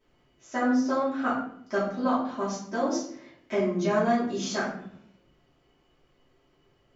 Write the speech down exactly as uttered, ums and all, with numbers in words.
Samsung Hub, The Plot Hostels and Jalan Ishak.